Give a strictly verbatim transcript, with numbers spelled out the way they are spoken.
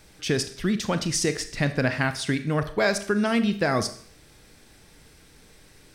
Purchased three twenty-six tenth and a half Street Northwest for ninety thousand dollars.